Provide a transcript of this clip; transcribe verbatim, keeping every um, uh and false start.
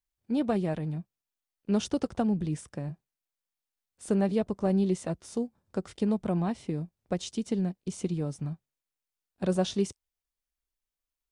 Не боярыню, но что-то к тому близкое. Сыновья поклонились отцу, как в кино про мафию, почтительно и серьезно. Разошлись